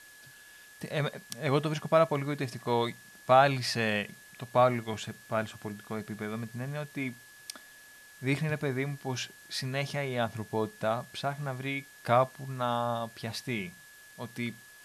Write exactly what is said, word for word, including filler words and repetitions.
Ε, εγώ το βρίσκω πάρα πολύ γοητευτικό. Πάλι σε, το πάω λίγο σε, πάλι στο πολιτικό επίπεδο, με την έννοια ότι δείχνει, ρε παιδί μου, πως συνέχεια η ανθρωπότητα ψάχνει να βρει κάπου να πιαστεί. Ότι